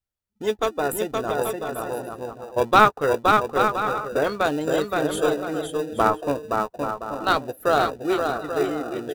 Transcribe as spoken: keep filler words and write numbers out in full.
Nipa baasa gyina hɔ. Ɔbaa kora baa kora barima ne nyɛ nso baako baako na abofra a wei